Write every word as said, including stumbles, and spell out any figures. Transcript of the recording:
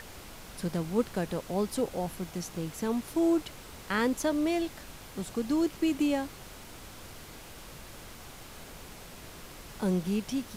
So the woodcutter also offered the snake some food and some milk. उसको दूध भी दिया. अंगीठी